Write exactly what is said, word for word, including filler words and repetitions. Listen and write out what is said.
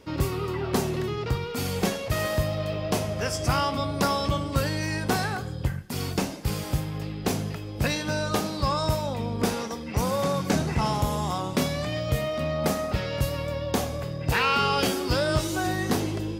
This time I'm gonna leave it, leave it alone with a broken heart. Now you left me,